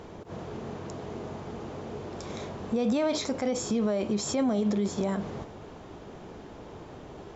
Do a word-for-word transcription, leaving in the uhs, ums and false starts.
я девочка красивая и все мои друзья